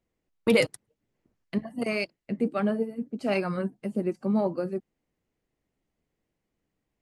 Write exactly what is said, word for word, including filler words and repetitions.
Mire, no sé, tipo, no sé si escucha, digamos, series como Gossip.